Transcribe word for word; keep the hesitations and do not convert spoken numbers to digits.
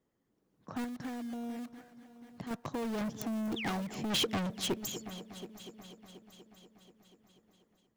Guacamole, takoyaki, and fish and chips.